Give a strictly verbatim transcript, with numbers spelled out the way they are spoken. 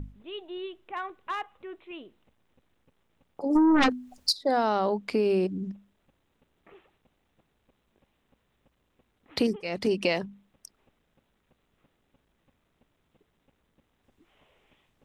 Didi, count up to three. Oh, अच्छा, okay. ठीक है, ठीक है.